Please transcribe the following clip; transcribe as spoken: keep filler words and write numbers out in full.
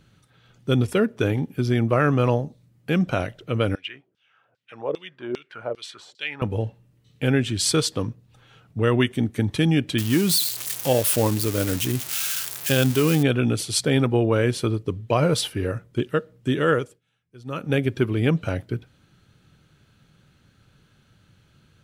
Then the third thing is the environmental impact of energy. And what do we do to have a sustainable energy system where we can continue to use all forms of energy and doing it in a sustainable way so that the biosphere, the earth, the earth, is not negatively impacted